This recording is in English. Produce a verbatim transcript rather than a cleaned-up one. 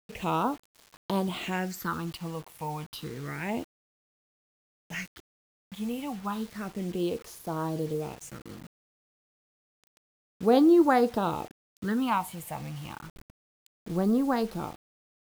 up and have something to look forward to, right? Like, you need to wake up and be excited about something. When you wake up, let me ask you something here. When you wake up,